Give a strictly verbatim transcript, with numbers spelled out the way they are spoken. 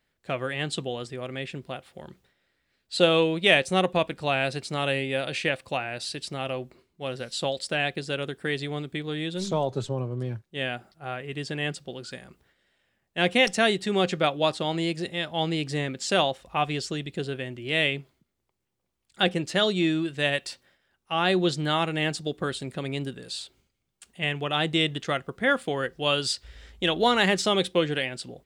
cover Ansible as the automation platform. So yeah, it's not a Puppet class. It's not a, a Chef class. It's not a, what is that, Salt Stack is that other crazy one that people are using? Salt is one of them, yeah. Yeah, uh, it is an Ansible exam. Now, I can't tell you too much about what's on the exam, on the exam itself, obviously because of N D A. I can tell you that I was not an Ansible person coming into this. And what I did to try to prepare for it was, you know, one, I had some exposure to Ansible.